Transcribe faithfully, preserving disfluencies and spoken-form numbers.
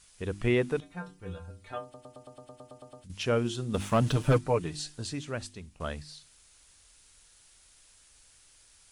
It appeared that a caterpillar had come and chosen the front of her bodice as his resting place.